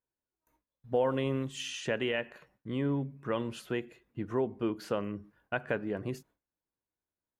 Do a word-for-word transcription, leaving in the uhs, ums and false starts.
Born in Shediac, New Brunswick, he wrote books on Acadian history.